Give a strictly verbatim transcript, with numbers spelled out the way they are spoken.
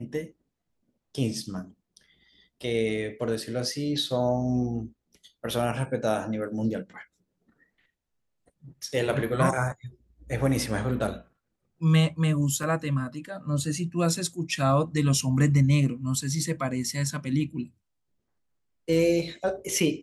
Kingsman, que por decirlo así son personas respetadas a nivel mundial, pues. Eh, la Bueno, película es buenísima, es brutal. me, me gusta la temática. No sé si tú has escuchado de Los Hombres de Negro. No sé si se parece a esa película. Eh, ah, sí,